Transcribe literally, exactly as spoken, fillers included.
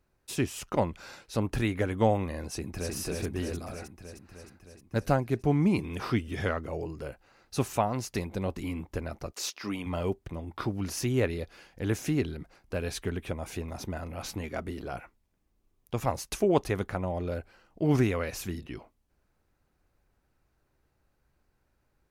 syskon som triggar igång ens intresse för bilar. Med tanke på min skyhöga ålder så fanns det inte något internet att streama upp någon cool serie eller film där det skulle kunna finnas med några snygga bilar. Då fanns två tv-kanaler och V H S-video.